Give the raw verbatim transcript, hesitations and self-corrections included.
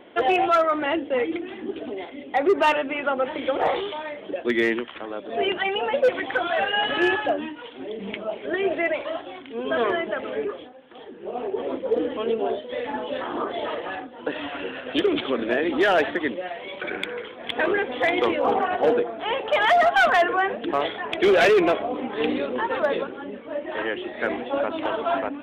It'll be more romantic. Everybody be on the single. Look at Angel. I love it. Please, I need my favorite color. Please didn't. No. Only one. You don't go to that. Yeah, I figured. I'm gonna trade so, you. Hold it. Can I have a red one? Huh? Dude, I didn't know. I have a red one. Here, she's coming.